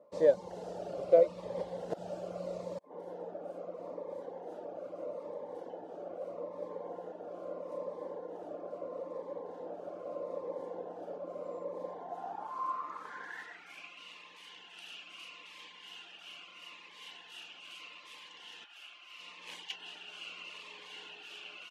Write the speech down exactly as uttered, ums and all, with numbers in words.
Yeah. Okay.